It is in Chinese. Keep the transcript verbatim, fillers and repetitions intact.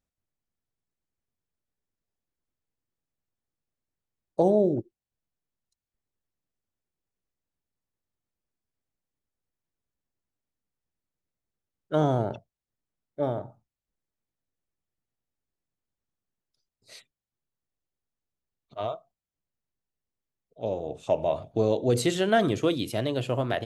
哦，嗯嗯，啊，哦，好吧，我我其实那你说以前那个时候买